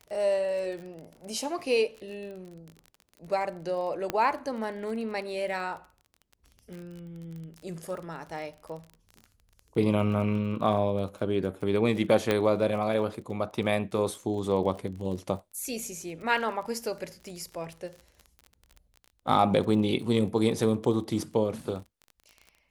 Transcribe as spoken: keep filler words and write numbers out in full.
Ehm, diciamo che l- guardo, lo guardo, ma non in maniera mm, informata, ecco. Quindi non, non- oh, ho capito, ho capito. Quindi ti piace guardare magari qualche combattimento sfuso qualche volta. Sì, sì, sì, ma no, ma questo per tutti gli sport. Ah, beh, quindi, quindi un pochino, segui un po' tutti gli sport.